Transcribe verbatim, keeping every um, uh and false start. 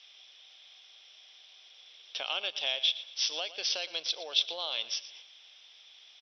To unattach, select the segments or splines